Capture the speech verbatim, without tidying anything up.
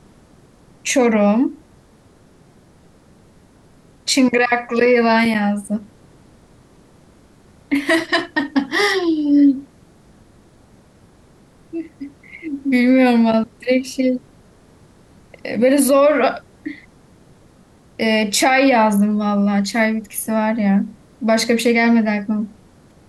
Çorum. Çıngıraklı yılan yazdım. Bilmiyorum valla. Direkt şey. e, Böyle zor e, çay yazdım valla. Çay bitkisi var ya. Başka bir şey gelmedi aklıma.